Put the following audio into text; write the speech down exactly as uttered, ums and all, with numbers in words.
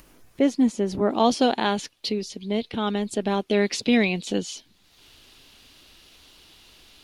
Businesses were also asked to submit comments about their experiences.